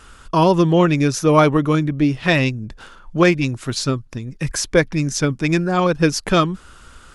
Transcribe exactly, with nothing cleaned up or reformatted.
all the morning as though I were going to be hanged, waiting for something, expecting something, and now it has come.